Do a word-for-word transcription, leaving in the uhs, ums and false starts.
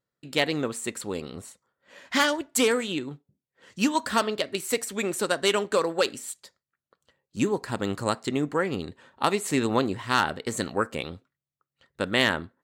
getting those six wings. How dare you? You will come and get these six wings so that they don't go to waste. You will come and collect a new brain. Obviously, the one you have isn't working. But ma'am,